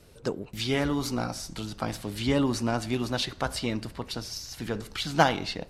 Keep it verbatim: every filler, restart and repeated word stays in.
dołu. Wielu z nas, drodzy Państwo, wielu z nas, wielu z naszych pacjentów podczas wywiadów przyznaje się,